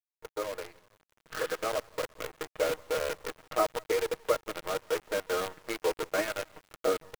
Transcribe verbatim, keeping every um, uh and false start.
ability to develop quickly because uh, it's complicated equipment unless they send their own people to man it. So